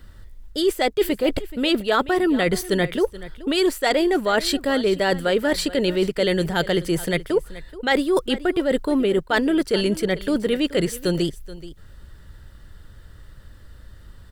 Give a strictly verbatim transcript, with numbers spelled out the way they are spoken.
ఈ సర్టిఫికేట్ మీ వ్యాపారం నడుస్తున్నట్లు, మీరు సరైన వార్షిక లేదా ద్వైవార్షిక నివేదికలను దాఖలు చేసినట్లు మరియు ఇప్పటివరకు మీరు పన్నులు చెల్లించినట్లు ధృవీకరిస్తుంది.